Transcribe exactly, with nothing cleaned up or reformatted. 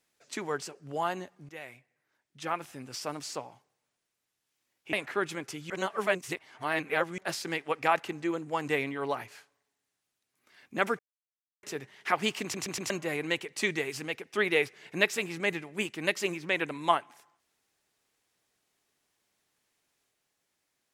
Two words, one day, Jonathan, the son of Saul, he had encouragement to you. I estimate what God can do in one day in your life. Never how he can take one day and make it two days and make it three days. And next thing he's made it a week. And next thing he's made it a month.